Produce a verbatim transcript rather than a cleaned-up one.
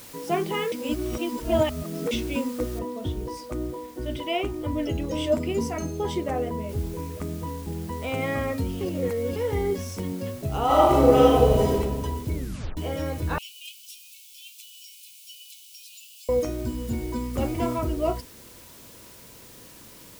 Sometimes we can feel like extreme with my plushies. So today I'm going to do a showcase on a plushie that I made. And here it is. Oh no! And I let me know how he looks.